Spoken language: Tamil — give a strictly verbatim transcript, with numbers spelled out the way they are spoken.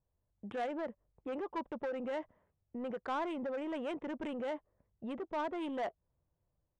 டிரைவர், எங்க கூப்பிட்டு போறீங்க? நீங்க காரை இந்த வழியில ஏன் திருப்புறீங்க? இது பாதை இல்ல.